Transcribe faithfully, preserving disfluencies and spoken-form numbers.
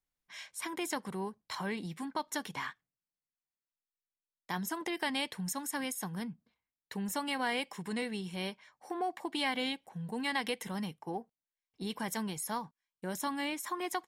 상대적으로 덜 이분법적이다. 남성들 간의 동성사회성은 동성애와의 구분을 위해 호모포비아를 공공연하게 드러냈고 이 과정에서 여성을 성애적